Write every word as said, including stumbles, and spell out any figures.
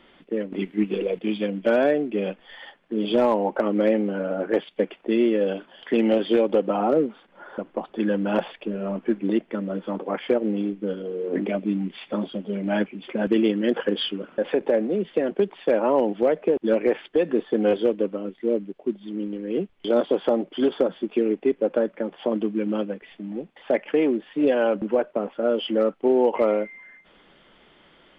c'était au début de la deuxième vague. Les gens ont quand même euh, respecté euh, les mesures de base. Porter le masque en public, comme dans les endroits fermés, de garder une distance de deux mètres, de se laver les mains très souvent. Cette année, c'est un peu différent. On voit que le respect de ces mesures de base-là a beaucoup diminué. Les gens se sentent plus en sécurité peut-être quand ils sont doublement vaccinés. Ça crée aussi une voie de passage là pour... Euh,